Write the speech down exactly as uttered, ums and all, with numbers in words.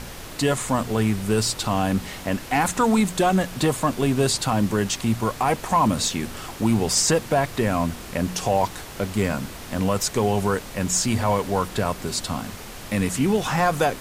differently this time. And after we've done it differently this time, Bridgekeeper, I promise you, we will sit back down and talk again. And let's go over it and see how it worked out this time. And if you will have that